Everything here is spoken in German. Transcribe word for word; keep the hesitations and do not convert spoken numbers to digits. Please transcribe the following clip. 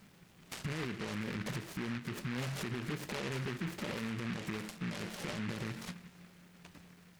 Neubäume interessieren sich mehr für Gesichter oder Gesichter einigen Objekten als für andere.